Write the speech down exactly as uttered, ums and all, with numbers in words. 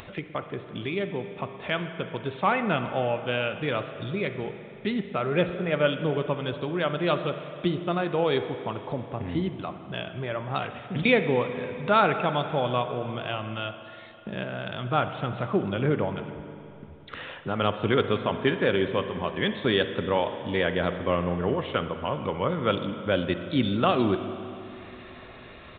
fick faktiskt Lego patentet på designen av deras Lego-bitar. Och resten är väl något av en historia. Men det är alltså, bitarna idag är fortfarande kompatibla med, med de här. Lego, där kan man tala om en, en världssensation, eller hur Daniel? Nej men absolut, och samtidigt är det ju så att de hade ju inte så jättebra läge här för bara några år sedan. De, hade, de var ju väl, väldigt illa ut